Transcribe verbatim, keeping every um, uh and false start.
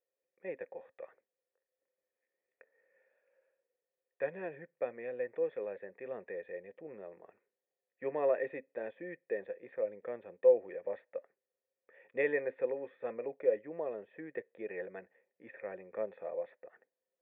meitä kohtaan. Tänään hyppäämme jälleen toisenlaiseen tilanteeseen ja tunnelmaan. Jumala esittää syytteensä Israelin kansan touhuja vastaan. Neljännessä luvussa saamme lukea Jumalan syytekirjelmän Israelin kansaa vastaan.